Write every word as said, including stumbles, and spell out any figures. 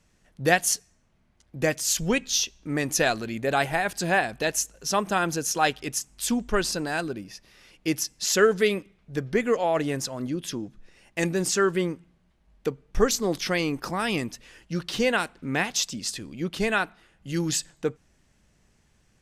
That's that switch mentality that I have to have. That's sometimes it's like it's two personalities. It's serving the bigger audience on YouTube and then serving the personal training client. You cannot match these two. You cannot use the